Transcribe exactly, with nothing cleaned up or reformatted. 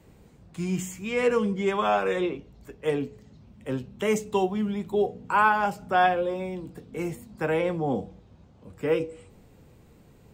quisieron llevar el, el, el texto bíblico hasta el extremo, ¿ok?